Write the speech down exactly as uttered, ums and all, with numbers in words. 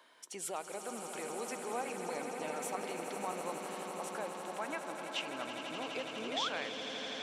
За городом, на природе, говорим мы с Андреем Тумановым по скайпу по понятным причинам, но это не мешает